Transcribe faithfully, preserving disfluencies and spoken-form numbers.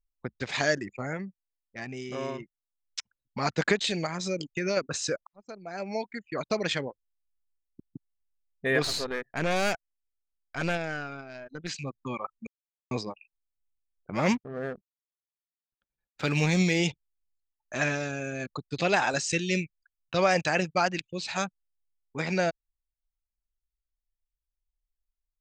كنت في حالي فاهم يعني. اه. ما اعتقدش ان حصل كده، بس حصل معايا موقف يعتبر شبه. ايه بص، حصل ايه؟ انا انا لابس نظارة نظر، تمام. تمام. فالمهم ايه، آه كنت طالع على السلم. طبعا انت عارف بعد الفسحة واحنا